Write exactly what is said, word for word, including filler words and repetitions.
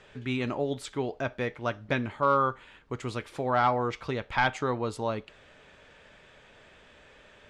Be an old school epic like Ben-Hur, which was like four hours. Cleopatra was like